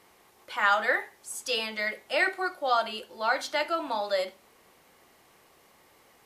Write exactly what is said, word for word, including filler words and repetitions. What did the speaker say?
powder, standard, airport quality, large deco molded,